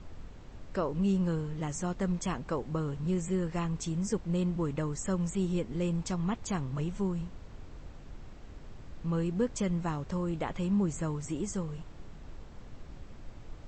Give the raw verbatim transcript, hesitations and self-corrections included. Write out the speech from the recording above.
Cậu nghi ngờ là do tâm trạng cậu bờ như dưa gang chín rục nên buổi đầu sông Di hiện lên trong mắt chẳng mấy vui. Mới bước chân vào thôi đã thấy mùi dầu dĩ rồi.